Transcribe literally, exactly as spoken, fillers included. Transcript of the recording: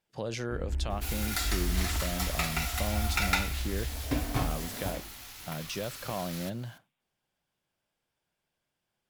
Pleasure of talking to a new friend on the phone tonight here. Uh, we've got uh, Jeff calling in.